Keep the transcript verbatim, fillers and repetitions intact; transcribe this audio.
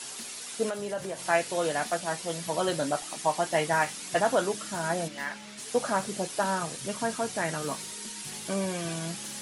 คือมันมีระเบียบตายตัวอยู่แล้วประชาชนเขาก็เลยเหมือนแบบพอเข้าใจได้แต่ถ้าเผื่อลูกค้าอย่างเงี้ยลูกค้าคือพระเจ้าไม่ค่อยเข้าใจเราหรอกอืม